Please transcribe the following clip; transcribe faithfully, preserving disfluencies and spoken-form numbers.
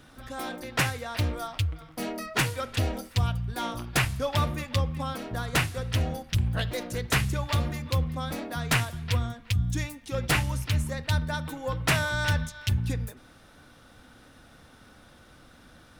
Call me Diatra. If you're too fat, Lord, you want me go on diet. You're too repetitive. You want me go on diet. One, drink your juice. Me say that a coconut. Give me.